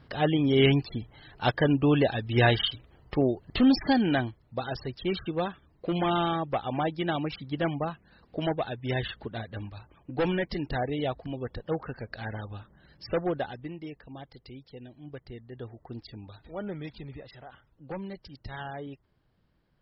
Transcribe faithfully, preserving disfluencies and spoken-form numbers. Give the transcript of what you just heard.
alƙalin ya yanke akan dole a biya shi. To tun sannan ba a sake shi ba, kuma ba a ma gina mashi gidan ba, kuma ba a biya shi kuɗaɗen ba. Gwamnatin tarayya kuma ba ta ɗaukaka ƙara ba, saboda abin da ya kamata ta yi kenan in ba ta yarda da hukuncin ba. Wannan me yake nufi a shari'a? Gwamnati ta yi